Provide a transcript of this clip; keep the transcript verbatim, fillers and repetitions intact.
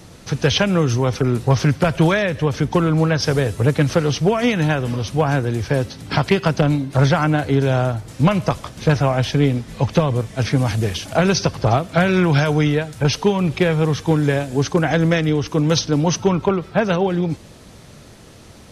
في التشنج وفي وفي البلاتوات وفي كل المناسبات، ولكن في الأسبوعين هذا من الأسبوع هذا اللي فات حقيقة رجعنا إلى منطق ثلاثة وعشرين أكتوبر ألفين وأحد عشر، الاستقطاب، الهوية، شكون كافر وشكون لا، وشكون علماني وشكون مسلم وشكون كله، هذا هو اليوم.